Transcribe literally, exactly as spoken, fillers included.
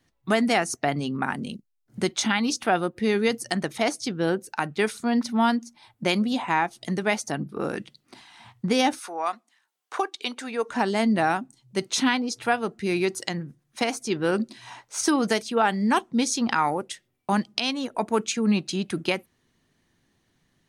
when they are spending money. The Chinese travel periods and the festivals are different ones than we have in the Western world. Therefore, put into your calendar the Chinese travel periods and festival so that you are not missing out on any opportunity to get